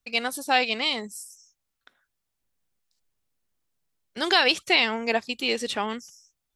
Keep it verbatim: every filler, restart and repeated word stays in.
Que no se sabe quién es. ¿Nunca viste un graffiti de ese chabón?